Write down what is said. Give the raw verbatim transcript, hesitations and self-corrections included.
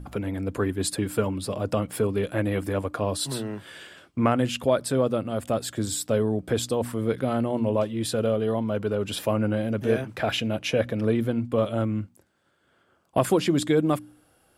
happening in the previous two films that I don't feel that any of the other cast mm. managed quite to. I don't know if that's because they were all pissed off with it going on, or like you said earlier on, maybe they were just phoning it in a bit, yeah. cashing that check and leaving. But um, I thought she was good, and I